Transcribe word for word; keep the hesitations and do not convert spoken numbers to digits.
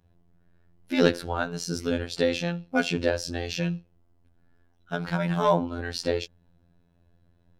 Felix one, this is Lunar Station. What's your destination? I'm coming home, Lunar Station.